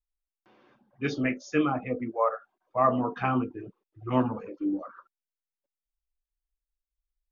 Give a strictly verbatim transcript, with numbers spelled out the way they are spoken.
This makes semi-heavy water far more common than normal heavy water.